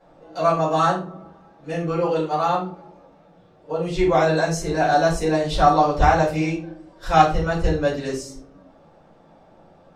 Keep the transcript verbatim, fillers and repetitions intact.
رمضان من بلوغ المرام، ونجيب على الأسئلة الأسئلة إن شاء الله تعالى في خاتمة المجلس.